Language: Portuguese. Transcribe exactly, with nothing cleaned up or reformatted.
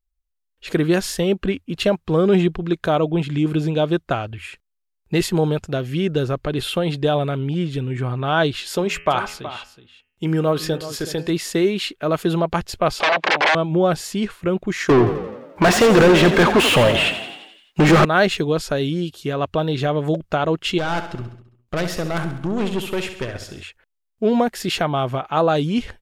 Escrevia sempre e tinha planos de publicar alguns livros engavetados. Nesse momento da vida, as aparições dela na mídia, nos jornais, são esparsas. Em mil novecentos e sessenta e seis, ela fez uma participação no programa Moacir Franco Show, mas sem grandes repercussões. Nos jornais chegou a sair que ela planejava voltar ao teatro para encenar duas de suas peças. Uma que se chamava Alair